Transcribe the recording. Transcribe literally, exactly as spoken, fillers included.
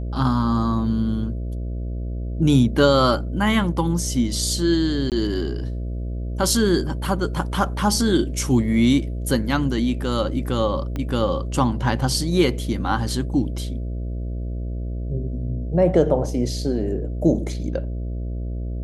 嗯，你的那样东西是，它是它的它它它是处于怎样的一个一个一个状态？它是液体吗？还是固体？嗯，那个东西是固体的。